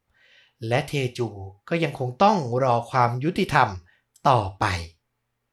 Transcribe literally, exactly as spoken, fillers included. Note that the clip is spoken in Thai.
และเทจูก็ยังคงต้องรอความยุติธรรมต่อไป